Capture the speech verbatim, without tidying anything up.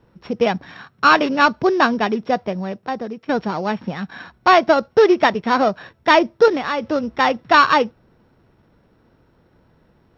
七点，阿玲啊，本人甲你接电话，拜托你跳槽我声，拜托对你家己较好，该顿的爱顿，该加爱。